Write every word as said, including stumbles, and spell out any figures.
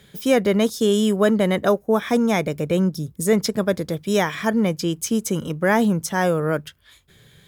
Tafiyar da nake yi wanda na ɗauko hanya daga Dangi, zan ci gaba da tafiya har na je Titin Ibrahim Tayo Road.